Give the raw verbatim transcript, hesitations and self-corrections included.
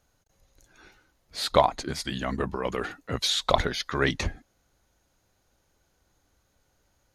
Scott is the younger brother of Scottish great